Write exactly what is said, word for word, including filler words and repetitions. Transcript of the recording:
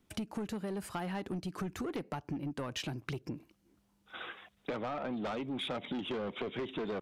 die kulturelle Freiheit und die Kulturdebatten in Deutschland blicken? Er war ein leidenschaftlicher Verfechter der